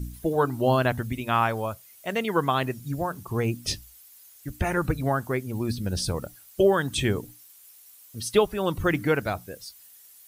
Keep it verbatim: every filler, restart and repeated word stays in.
four and one after beating Iowa. And then you're reminded you weren't great. You're better, but you weren't great, and you lose to Minnesota. Four and two. I'm still feeling pretty good about this.